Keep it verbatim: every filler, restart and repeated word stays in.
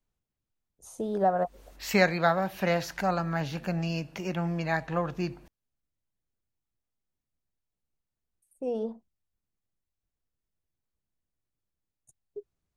Sí, la verdad. Si arribava fresca a la màgica nit, era un miracle ordit. Sí.